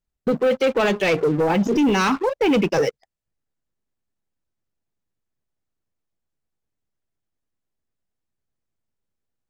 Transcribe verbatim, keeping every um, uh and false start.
দুপুরেরটাই করা ট্রাই করবো, আর যদি না হয় তাহলে বিকালে।